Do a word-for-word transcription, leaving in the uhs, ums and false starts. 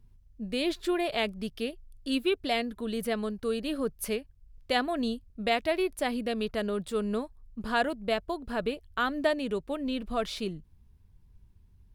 দেশজুড়ে একদিকে ইভি প্ল্যাণ্টগুলি যেমন তৈরি হচ্ছে, তেমনই ব্যাটারির চাহিদা মেটানোর জন্য ভারত ব্যাপকভাবে আমদানির ওপর নির্ভরশীল।